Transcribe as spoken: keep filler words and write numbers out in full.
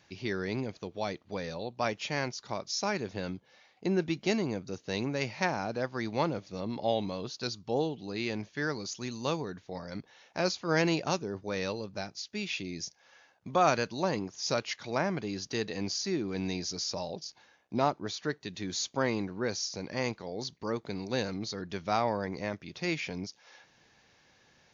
hearing of the White Whale, by chance caught sight of him, in the beginning of the thing they had, every one of them, almost as boldly and fearlessly lowered for him, as for any other whale of that species. But, at length, such calamities did ensue in these assaults, not restricted to sprained wrists and ankles, broken limbs, or devouring amputations,